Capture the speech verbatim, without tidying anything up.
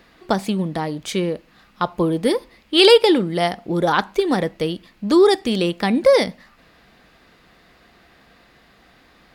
பசி உண்டாயிற்று. அப்பொழுது இலைகளுள்ள ஒரு அத்தி மரத்தை தூரத்திலே கண்டு